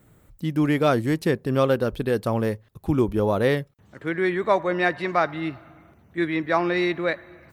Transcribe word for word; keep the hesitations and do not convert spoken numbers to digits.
ပြည်သူတွေကရွေးချယ်တင်မြှောက်လိုက်တာဖြစ်တဲ့အကြောင်းလဲအခုလိုပြောပါတယ်အထွေထွေရွေးကောက်ပွဲများကျင်းပပြီးပြုပြင်ပြောင်းလဲရေးအတွက်